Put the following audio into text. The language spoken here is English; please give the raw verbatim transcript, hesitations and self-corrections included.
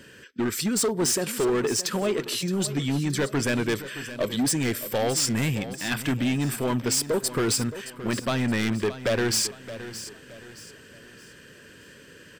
The refusal was set forward as Toei accused the union's representative of using a false name after being informed the spokesperson went by a name that better